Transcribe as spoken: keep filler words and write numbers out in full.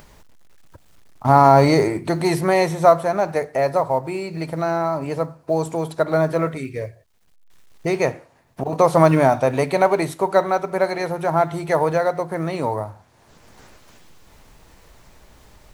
हाँ ये क्योंकि इसमें इस हिसाब से है ना, एज अ हॉबी लिखना, ये सब पोस्ट वोस्ट कर लेना, चलो ठीक है। ठीक है, वो तो समझ में आता है, लेकिन अगर इसको करना है तो फिर अगर ये सोचा हाँ ठीक है हो जाएगा, तो फिर नहीं होगा।